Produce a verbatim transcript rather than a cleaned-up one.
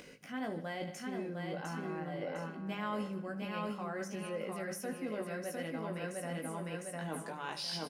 kind of led to, kind of led to uh, uh, now you working now in cars? Is, it, is there a circular moment that it all makes sense? Oh gosh. Oh